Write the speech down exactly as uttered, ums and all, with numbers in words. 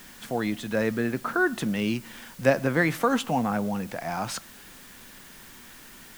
for you today, but it occurred to me that the very first one I wanted to ask